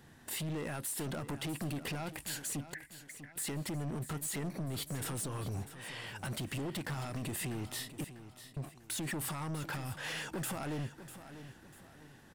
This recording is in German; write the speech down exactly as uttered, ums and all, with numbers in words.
viele Ärzte und Apotheken geklagt, sie Patientinnen und Patienten nicht mehr versorgen. Antibiotika haben gefehlt, Psychopharmaka und vor allem